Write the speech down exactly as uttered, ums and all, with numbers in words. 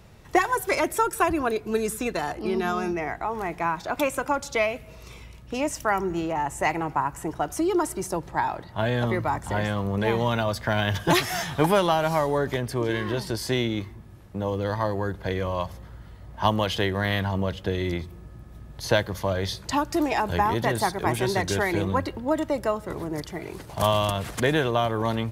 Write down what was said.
That must be, it's so exciting when you, when you see that, you mm-hmm. know, in there. Oh my gosh. Okay, so Coach Jay, he is from the uh, Saginaw Boxing Club, so you must be so proud I am, of your boxers. I am. When yeah. they won, I was crying. They put a lot of hard work into it, yeah. and just to see, you know, their hard work pay off, how much they ran, how much they sacrificed. Talk to me about like, that just, sacrifice and that training. What, what did they go through when they're training? Uh, they did a lot of running.